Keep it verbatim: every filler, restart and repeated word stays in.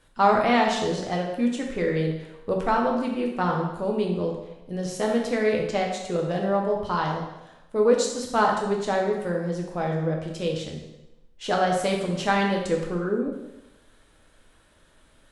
Our ashes at a future period will probably be found commingled in the cemetery attached to a venerable pile, for which the spot to which I refer has acquired a reputation. Shall I say from China to Peru?